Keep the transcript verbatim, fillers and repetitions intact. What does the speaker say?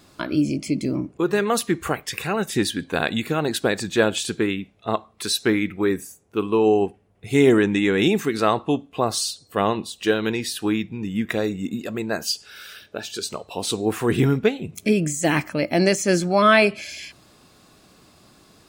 not easy to do. Well, there must be practicalities with that. You can't expect a judge to be up to speed with the law here in the U A E, for example, plus France, Germany, Sweden, the U K. I mean, that's that's just not possible for a human being. Exactly. And this is why